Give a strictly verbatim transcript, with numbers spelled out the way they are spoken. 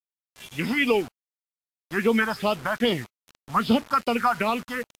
यही लोग ये जो मेरे साथ बैठे हैं मजहब का तड़का डाल के